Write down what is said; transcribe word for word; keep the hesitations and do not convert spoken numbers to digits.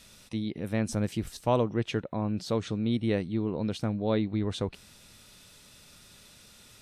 the events, and if you've followed Richard on social media, you will understand why we were so